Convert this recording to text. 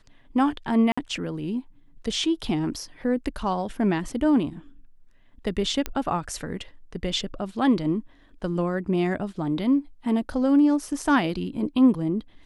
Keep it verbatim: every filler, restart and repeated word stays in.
Not unnaturally, the she camps heard the call from Macedonia. The Bishop of Oxford, the Bishop of London, the Lord Mayor of London, and a colonial society in England